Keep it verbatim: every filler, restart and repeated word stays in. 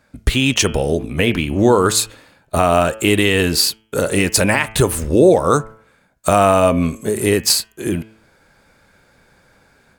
impeachable, maybe worse. Uh, it is. Uh, it's an act of war. Um, it's.